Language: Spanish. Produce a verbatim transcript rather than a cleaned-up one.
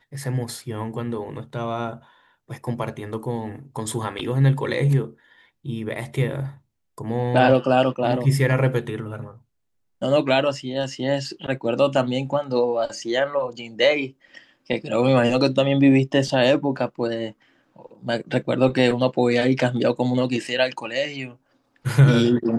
esa emoción cuando uno estaba pues compartiendo con, con sus amigos en el colegio y bestia, cómo, Claro, claro, cómo claro. quisiera repetirlo, hermano. No, no, claro, así es, así es. Recuerdo también cuando hacían los Gym Days, que creo, me imagino que tú también viviste esa época, pues me recuerdo que uno podía ir cambiado como uno quisiera al colegio. Y